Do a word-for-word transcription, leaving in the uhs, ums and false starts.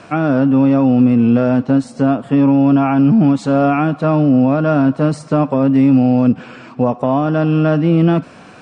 ميعاد يوم لا تستأخرون عنه ساعة ولا تستقدمون. وقال الذين